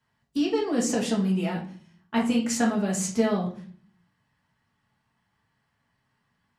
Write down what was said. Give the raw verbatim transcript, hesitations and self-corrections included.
Even with social media, I think some of us still